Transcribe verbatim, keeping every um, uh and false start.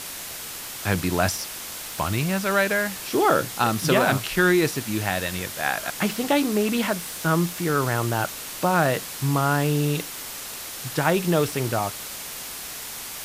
I'd be less funny as a writer. Sure. Um, so yeah. I'm curious if you had any of that. I think I maybe had some fear around that, but my diagnosing doc